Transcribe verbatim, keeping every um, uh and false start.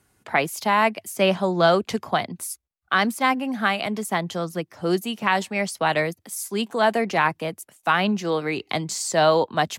price tag, say hello to Quince. I'm snagging high-end essentials like cozy cashmere sweaters, sleek leather jackets, fine jewelry, and so much